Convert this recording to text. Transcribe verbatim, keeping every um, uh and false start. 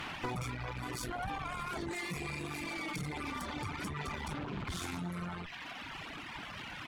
Slowly.